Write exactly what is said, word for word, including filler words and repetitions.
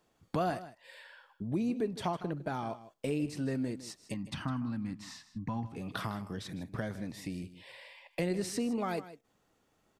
But we've been talking about age limits and term limits, both in Congress and the presidency. And it just seemed like